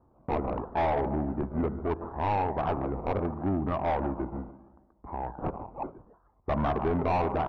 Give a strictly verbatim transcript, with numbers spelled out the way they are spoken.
برای آلودگی بتها و از هر گونه آلودگی پاک ساخت و مردم را در